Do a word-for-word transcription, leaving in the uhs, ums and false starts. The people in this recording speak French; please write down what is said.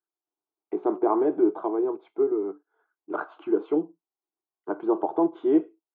Et ça me permet de travailler un petit peu le l'articulation la plus importante qui est